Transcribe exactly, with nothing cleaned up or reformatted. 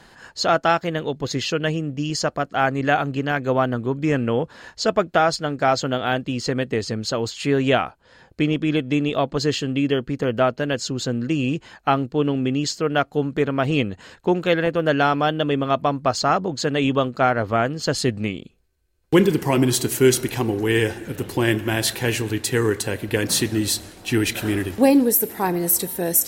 sa atake ng oposisyon na hindi sapat nila ang ginagawa ng gobyerno sa pagtaas ng kaso ng anti-Semitism sa Australia. Pinipilit din ni Opposition Leader Peter Dutton at Susan Lee ang punong ministro na kumpirmahin kung kailan ito nalaman na may mga pampasabog sa naiwang caravan sa Sydney. When did the Prime Minister first become aware of the planned mass casualty terror attack against Sydney's Jewish community? When was the Prime Minister first